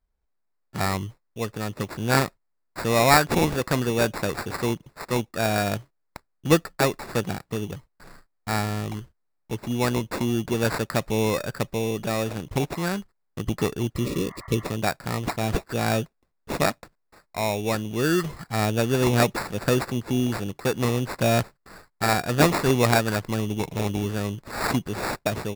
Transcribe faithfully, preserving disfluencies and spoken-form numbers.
Um, working on fixing that. So a lot of tools are coming to the website, so still, still uh, look out for that. There we go. Um, if you wanted to give us a couple, a couple dollars on Patreon, it'd be greatly appreciated. It's patreon.com slash drivechuck, all one word. Uh, that really helps with hosting fees and equipment and stuff. Uh, eventually we'll have enough money to get Randy his own super special